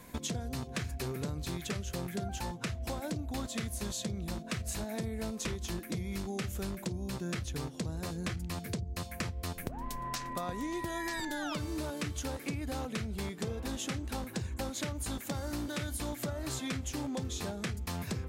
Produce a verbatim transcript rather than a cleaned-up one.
流浪几张双人床，换过几次信仰，才让戒指义无反顾的交换。把一个人的温暖转移到另一个的胸膛，让上次犯的错反省出梦想。